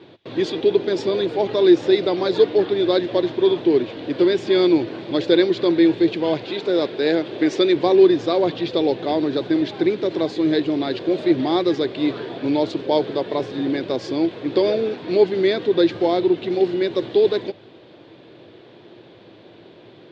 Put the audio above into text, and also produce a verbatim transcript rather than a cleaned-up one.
Isso tudo pensando em fortalecer e dar mais oportunidade para os produtores. Então esse ano nós teremos também o Festival Artistas da Terra, pensando em valorizar o artista local. Nós já temos trinta atrações regionais confirmadas aqui no nosso palco da Praça de Alimentação. Então é um movimento da Expoagro que movimenta toda a economia.